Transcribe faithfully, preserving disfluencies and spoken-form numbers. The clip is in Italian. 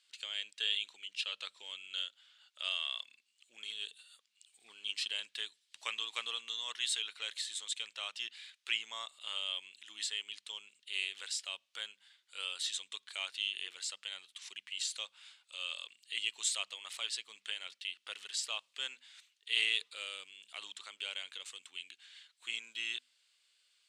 praticamente incominciata con uh, un, un incidente. Quando, quando Lando Norris e Leclerc si sono schiantati, prima uh, Lewis Hamilton e Verstappen uh, si sono toccati e Verstappen è andato fuori pista uh, e gli è costata una five second penalty per Verstappen e um, ha dovuto cambiare anche la front wing. Quindi